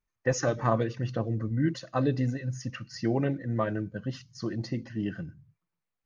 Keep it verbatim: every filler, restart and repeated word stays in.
Deshalb habe ich mich darum bemüht, alle diese Institutionen in meinen Bericht zu integrieren.